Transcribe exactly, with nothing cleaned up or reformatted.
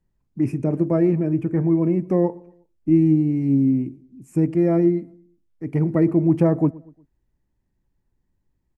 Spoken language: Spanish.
visitar tu país, me han dicho que es muy bonito y sé que hay, que es un país con mucha cultura.